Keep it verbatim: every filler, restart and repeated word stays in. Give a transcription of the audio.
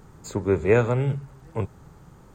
zu gewähren und